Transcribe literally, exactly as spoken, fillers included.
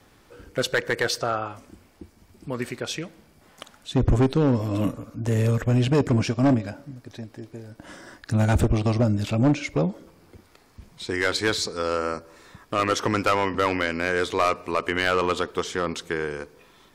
Respecte a aquesta modificació? Sí, aprofito d'urbanisme i promoció econòmica, en aquest sentit que, que l'agafi pels dos bandes. Ramon, sisplau. Sí, gràcies. Eh, no, només comentàvem breument, eh, és la, la primera de les actuacions que,